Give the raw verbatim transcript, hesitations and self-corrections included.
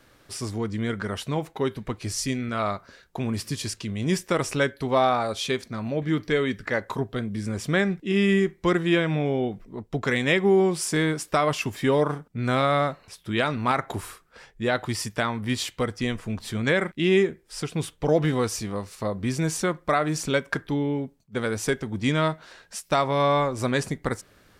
с Владимир Грашнов, който пък е син на комунистически министър, след това шеф на Мобилтел и така крупен бизнесмен. И първия му, покрай него се става шофьор на Стоян Марков. Някой си там висш партиен функционер и всъщност пробива си в бизнеса, прави след като деветдесета година става заместник председател